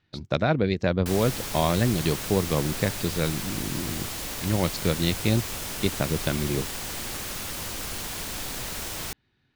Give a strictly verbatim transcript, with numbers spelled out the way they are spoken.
Tehát árbevételben volt a legnagyobb forgalmú kétezer-nyolc környékén kétszázötven millió.